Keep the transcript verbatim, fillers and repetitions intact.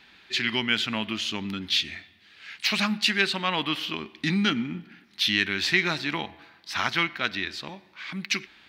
즐거움에서는 얻을 수 없는 지혜, 초상집에서만 얻을 수 있는 지혜를 세 가지로 사 절까지 해서 함축